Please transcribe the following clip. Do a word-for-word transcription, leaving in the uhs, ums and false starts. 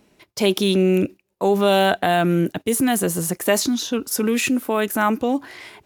taking over um, a business as a succession sh- solution, for example.